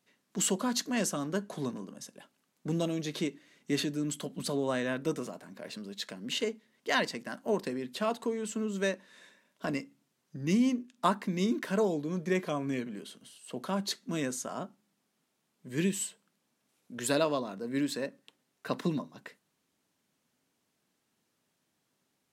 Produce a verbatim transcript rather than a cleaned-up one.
Bu sokağa çıkma yasağında kullanıldı mesela. Bundan önceki yaşadığımız toplumsal olaylarda da zaten karşımıza çıkan bir şey. Gerçekten ortaya bir kağıt koyuyorsunuz ve hani neyin ak neyin kara olduğunu direkt anlayabiliyorsunuz. Sokağa çıkma yasağı virüs, güzel havalarda virüse kapılmamak.